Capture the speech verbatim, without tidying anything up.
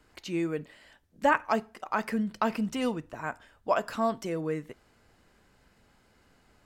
f***ed you, and that I I can I can deal with that. What I can't deal with